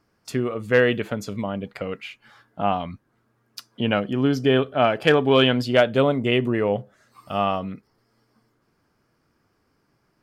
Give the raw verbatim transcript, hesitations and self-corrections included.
to a very defensive-minded coach. Um, you know, you lose Ga- uh, Caleb Williams. You got Dylan Gabriel. Um,